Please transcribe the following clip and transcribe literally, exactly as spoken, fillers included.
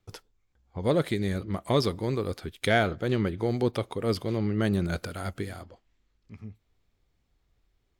Ha valakinél az a gondolat, hogy kell, benyom egy gombot, akkor azt gondolom, hogy menjen el terápiába. Uh-huh.